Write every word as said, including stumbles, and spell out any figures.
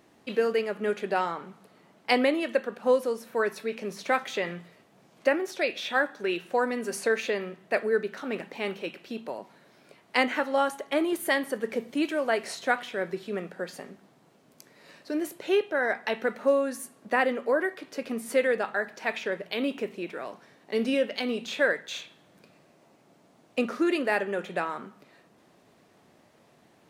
rebuilding of Notre Dame, and many of the proposals for its reconstruction demonstrate sharply Forman's assertion that we're becoming a pancake people, and have lost any sense of the cathedral-like structure of the human person. So in this paper, I propose that in order to consider the architecture of any cathedral, and indeed of any church, including that of Notre Dame,